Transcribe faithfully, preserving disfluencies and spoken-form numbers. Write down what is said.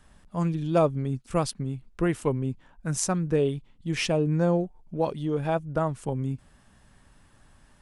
Only love me, trust me, pray for me, and someday you shall know what you have done for me.